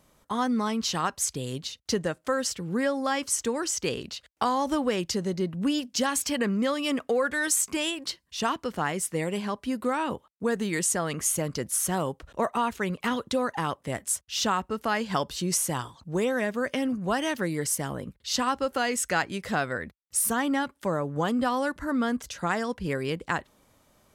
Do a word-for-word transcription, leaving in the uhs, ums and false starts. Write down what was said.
online shop stage to the first real-life store stage, all the way to the did we just hit a million orders stage. Shopify's there to help you grow. Whether you're selling scented soap or offering outdoor outfits, Shopify helps you sell. Wherever and whatever you're selling, Shopify's got you covered. Sign up for a one dollar per month trial period at